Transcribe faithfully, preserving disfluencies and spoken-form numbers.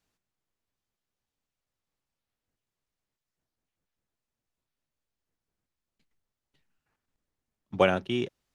Bueno, aquí